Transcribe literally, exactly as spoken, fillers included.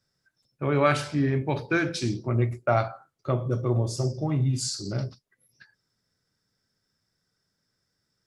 Então, eu acho que é importante conectar o campo da promoção com isso, né?